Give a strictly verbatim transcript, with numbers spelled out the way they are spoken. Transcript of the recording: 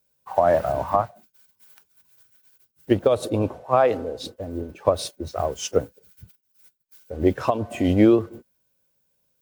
quiet our heart. Because in quietness and in trust is our strength. When we come to you